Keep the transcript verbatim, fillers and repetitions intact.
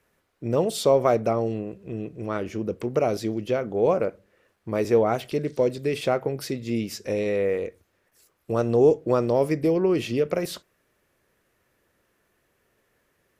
Não só vai dar um- um- uma ajuda para o Brasil de agora, mas eu acho que ele pode deixar, como que se diz, é, uma, no- uma nova ideologia para a